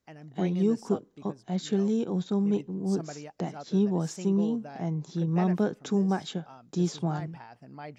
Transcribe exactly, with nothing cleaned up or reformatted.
And you could actually also make words that he was singing and he mumbled too much, this one.